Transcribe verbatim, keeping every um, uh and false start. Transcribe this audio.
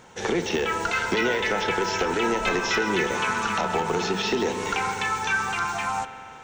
Открытие меняет наше представление о лице мира, об образе Вселенной.